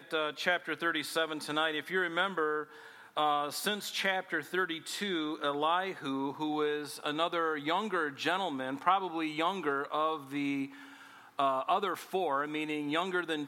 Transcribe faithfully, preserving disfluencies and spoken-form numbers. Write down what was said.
Uh, chapter thirty-seven tonight. If you remember, uh, since chapter thirty-two, Elihu, who is another younger gentleman, probably younger of the uh, other four, meaning younger than